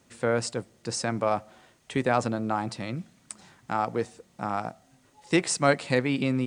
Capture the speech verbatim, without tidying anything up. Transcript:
first of December two thousand nineteen, uh, with uh, thick smoke heavy in the